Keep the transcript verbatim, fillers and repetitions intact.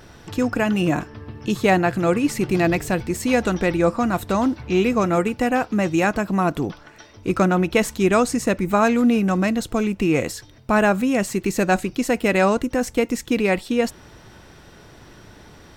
και Ουκρανία. Είχε αναγνωρίσει την ανεξαρτησία των περιοχών αυτών λίγο νωρίτερα με διάταγμά του. Οικονομικές κυρώσεις επιβάλλουν οι Ηνωμένες Πολιτείες. Παραβίαση της εδαφικής ακεραιότητας και της κυριαρχίας